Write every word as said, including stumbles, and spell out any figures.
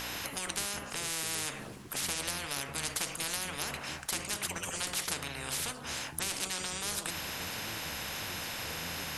Orada şeyler var, böyle tekneler var. Tekne turlarına çıkabiliyorsun ve inanılmaz